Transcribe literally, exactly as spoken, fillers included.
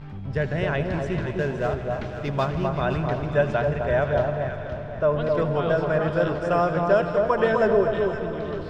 जॾहिं I T C हितल जा तिमाही माली नतीजा ज़ाहिर कया विया त उन जो होटल मैनेजर उत्साह विचार टुप ॾियण लॻो।